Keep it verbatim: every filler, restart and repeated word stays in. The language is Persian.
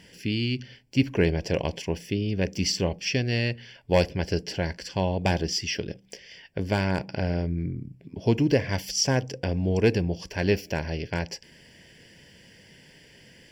دیپ گری متر آتروفی و دیسراپشن وایت متر ترکت ها بررسی شده و حدود هفتصد مورد مختلف در حقیقت